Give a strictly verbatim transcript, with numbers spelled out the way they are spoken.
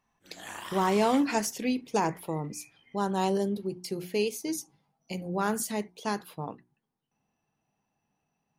Wyong has three platforms, one island with two faces, and one side platform.